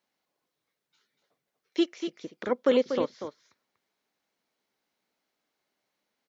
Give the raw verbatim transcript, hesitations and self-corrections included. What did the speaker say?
фиксики про пылесос.